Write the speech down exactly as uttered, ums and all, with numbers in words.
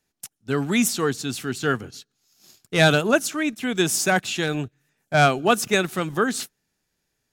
the resources for service. And uh, let's read through this section uh, once again from verse